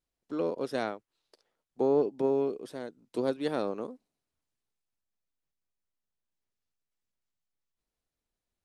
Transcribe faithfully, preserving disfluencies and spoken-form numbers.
ejemplo, o sea, vos, vos, o sea, tú has viajado, ¿no?